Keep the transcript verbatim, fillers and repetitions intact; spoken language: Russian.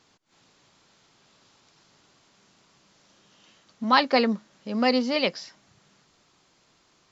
малькольм и mary зеликс